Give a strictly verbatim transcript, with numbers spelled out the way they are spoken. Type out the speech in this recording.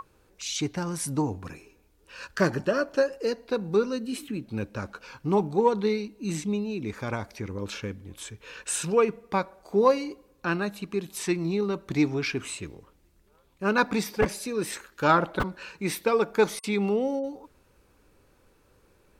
считалась доброй. Когда-то это было действительно так, но годы изменили характер волшебницы. Свой покой она теперь ценила превыше всего. Она пристрастилась к картам и стала ко всему